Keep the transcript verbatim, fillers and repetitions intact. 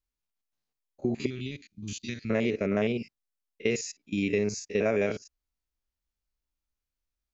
Cookie horiek guztiak nahi eta nahi ez irenstera behar ziren.